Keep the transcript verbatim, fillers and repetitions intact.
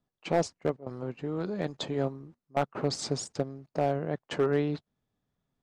Just drop a module into your macrosystem directory